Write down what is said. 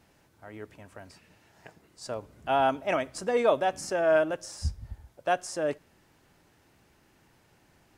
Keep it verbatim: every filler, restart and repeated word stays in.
our European friends. Yeah. So um, anyway, so there you go. That's uh, let's that's. Uh,